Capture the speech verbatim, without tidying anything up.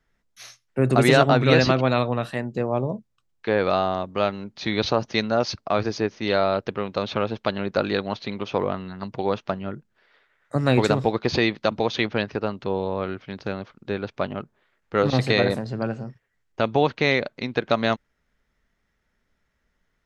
¿Pero tuviste Había, algún había sí problema con alguna gente o algo? que va, en plan, si ibas a las tiendas, a veces decía, te preguntaban si hablas español y tal, y algunos incluso hablan un poco español. Anda, qué Porque chulo. tampoco es que se, tampoco se diferencia tanto el francés del español. Pero No, sí se que parecen, se parecen. tampoco es que intercambiamos